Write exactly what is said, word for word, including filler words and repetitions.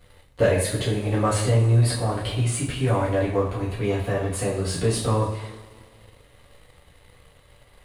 Thanks for tuning in to Mustang News on K C P R ninety-one point three F M in San Luis Obispo.